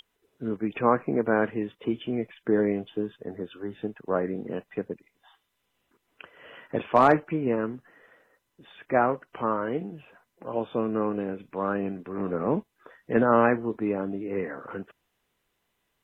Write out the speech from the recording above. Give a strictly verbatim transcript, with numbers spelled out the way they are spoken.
We will be talking about his teaching experiences and his recent writing activities. At five p.m., Scout Pines, also known as Brian Bruno, and I will be on the air.